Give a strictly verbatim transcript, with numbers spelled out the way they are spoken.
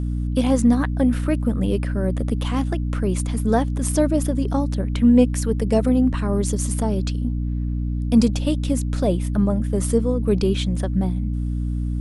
It has not unfrequently occurred that the Catholic priest has left the service of the altar to mix with the governing powers of society, and to take his place amongst the civil gradations of men.